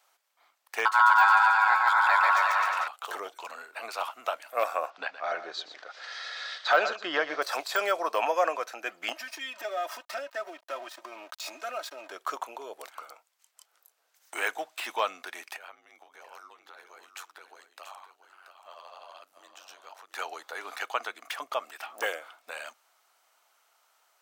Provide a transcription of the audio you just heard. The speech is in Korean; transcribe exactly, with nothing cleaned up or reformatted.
거부권을 행사한다면. 어허, 네, 알겠습니다. 자연스럽게 이야기가 정치 영역으로 넘어가는 것 같은데 민주주의가 후퇴되고 있다고 지금 진단을 하셨는데 그 근거가 뭘까요? 외국 기관들이 대한민국의 언론자유가 위축되고 있다. 어, 민주주의가 후퇴하고 있다. 이건 객관적인 평가입니다. 네. 네.